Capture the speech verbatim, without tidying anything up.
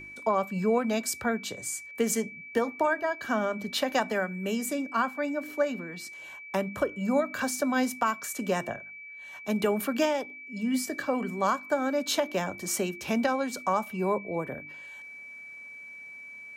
off your next purchase. Visit built bar dot com to check out their amazing offering of flavors and put your customized box together. And don't forget, use the code LOCKEDON at checkout to save ten dollars off your order.